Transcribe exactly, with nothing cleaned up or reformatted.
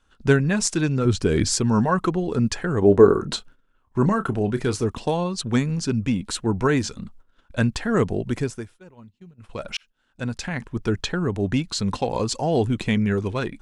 There nested in those days some remarkable and terrible birds. Remarkable because their claws, wings, and beaks were brazen, and terrible because they fed on human flesh and attacked with their terrible beaks and claws all who came near the lake.